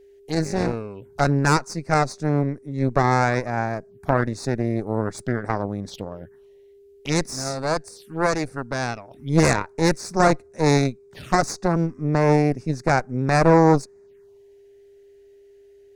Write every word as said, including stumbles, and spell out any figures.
isn't Ooh. a Nazi costume you buy at Party City or Spirit Halloween store. It's no, that's ready for battle. Yeah, it's like a custom made. He's got medals.